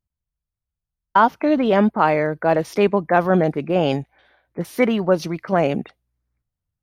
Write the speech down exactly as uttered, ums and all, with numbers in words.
After the empire got a stable government again, the city was reclaimed.